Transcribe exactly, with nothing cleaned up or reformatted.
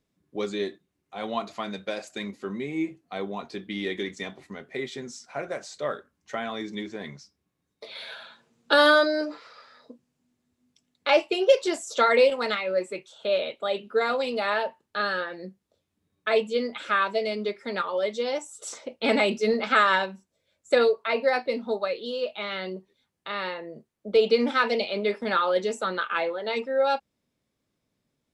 Was it, I want to find the best thing for me? I want to be a good example for my patients. How did that start, trying all these new things? Um, I think it just started when I was a kid. Like growing up, um, I didn't have an endocrinologist, and I didn't have, so I grew up in Hawaii, and um, they didn't have an endocrinologist on the island I grew up.